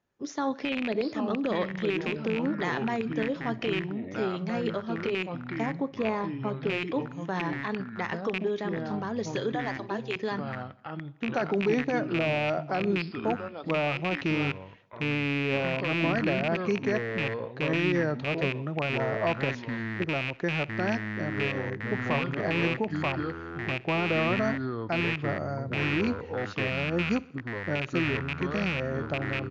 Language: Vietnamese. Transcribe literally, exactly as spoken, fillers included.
Sau khi mà đến thăm Ấn Độ thì Thủ tướng đã bay tới Hoa Kỳ, thì ngay ở Hoa Kỳ, các quốc gia Hoa Kỳ, Úc và Anh đã cùng đưa ra một thông báo lịch sử, đó là thông báo gì thưa anh? Chúng ta cũng biết á, là Anh, Úc và Hoa Kỳ thì uh, năm ngoái đã ký kết một cái thỏa thuận nó gọi là a u kép, tức là một cái hợp tác về quốc phòng, về an ninh quốc phòng, mà qua đó đó Anh và Mỹ sẽ giúp uh, xây dựng cái thế hệ tàu ngầm